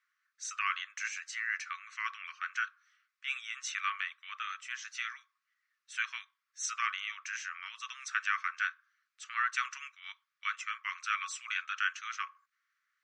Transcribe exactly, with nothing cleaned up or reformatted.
斯大林指使金日成发动了韩战，并引起了美国的军事介入。随后，斯大林又指使毛泽东参加韩战，从而将中国完全绑在了苏联的战车上。